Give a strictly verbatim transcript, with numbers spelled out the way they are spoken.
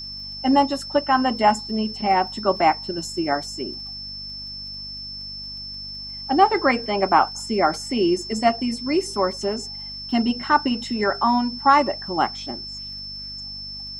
and then just click on the Destiny tab to go back to the C R C. Another great thing about C R Cs is that these resources can be copied to your own private collections.